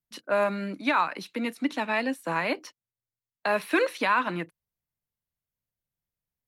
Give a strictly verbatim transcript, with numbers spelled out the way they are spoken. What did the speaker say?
Ähm, ja, ich bin jetzt mittlerweile seit, äh, fünf Jahren jetzt